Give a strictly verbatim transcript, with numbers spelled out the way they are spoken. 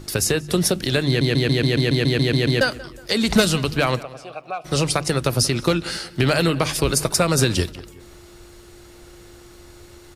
فساد تنسب الى اللي تنجم بالطبيعه ما تنجمش تعطينا تفاصيل الكل بما انه البحث والاستقصاء مازال جاري.